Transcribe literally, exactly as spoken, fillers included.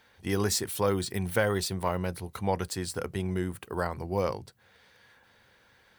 the illicit flows in various environmental commodities that are being moved around the world.